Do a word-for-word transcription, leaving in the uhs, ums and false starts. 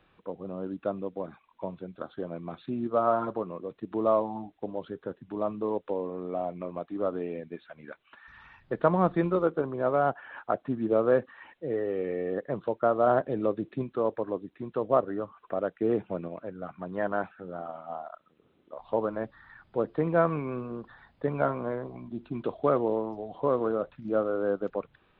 pues bueno, evitando pues concentraciones masivas, bueno, lo estipulado como se está estipulando por la normativa de, de sanidad. Estamos haciendo determinadas actividades eh, enfocadas en los distintos, por los distintos barrios, para que, bueno, en las mañanas la, los jóvenes pues tengan tengan eh, distintos juegos, juegos y actividades de deporte